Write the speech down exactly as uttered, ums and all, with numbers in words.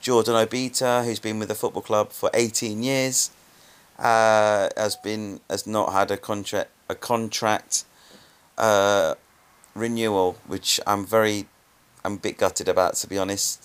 Jordan Obita, who's been with the football club for eighteen years, uh, has been has not had a contract a contract uh, renewal, which I'm very I'm a bit gutted about, to be honest.